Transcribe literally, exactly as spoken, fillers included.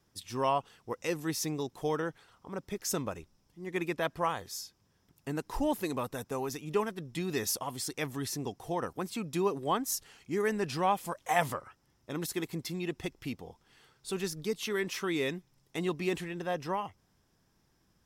draw where every single quarter I'm going to pick somebody and you're going to get that prize. And the cool thing about that, though, is that you don't have to do this, obviously, every single quarter. Once you do it once, you're in the draw forever. And I'm just going to continue to pick people. So just get your entry in, and you'll be entered into that draw.